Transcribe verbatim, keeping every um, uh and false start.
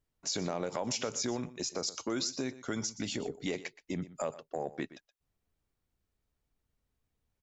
Internationale Raumstation ist das größte künstliche Objekt im Erdorbit.